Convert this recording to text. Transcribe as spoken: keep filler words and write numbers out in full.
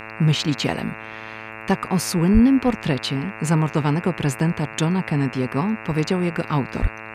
myślicielem. Tak o słynnym portrecie zamordowanego prezydenta Johna Kennedy'ego powiedział jego autor.